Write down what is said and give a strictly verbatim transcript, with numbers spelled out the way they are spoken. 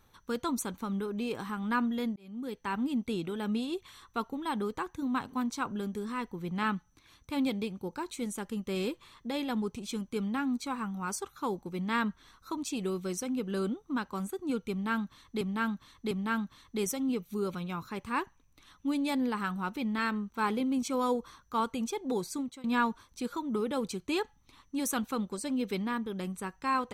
với tổng sản phẩm nội địa hàng năm lên đến mười tám nghìn tỷ đô la Mỹ và cũng là đối tác thương mại quan trọng lớn thứ hai của Việt Nam. Theo nhận định của các chuyên gia kinh tế, đây là một thị trường tiềm năng cho hàng hóa xuất khẩu của Việt Nam, không chỉ đối với doanh nghiệp lớn mà còn rất nhiều tiềm năng, tiềm năng, tiềm năng để doanh nghiệp vừa và nhỏ khai thác. Nguyên nhân là hàng hóa Việt Nam và Liên minh châu Âu có tính chất bổ sung cho nhau chứ không đối đầu trực tiếp. Nhiều sản phẩm của doanh nghiệp Việt Nam được đánh giá cao tại